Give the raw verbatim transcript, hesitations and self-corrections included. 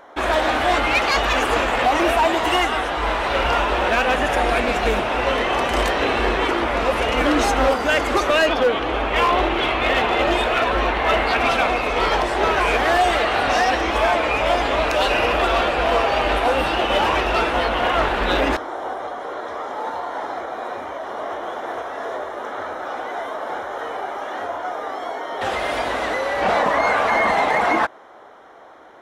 Da ist eine drin. Ja, das ist auch eine drin. Gleich die zweite.